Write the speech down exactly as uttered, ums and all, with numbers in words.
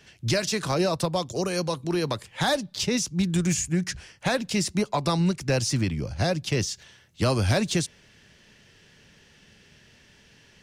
Gerçek hayata bak, oraya bak, buraya bak. Herkes bir dürüstlük, herkes bir adamlık dersi veriyor. Herkes. Ya herkes...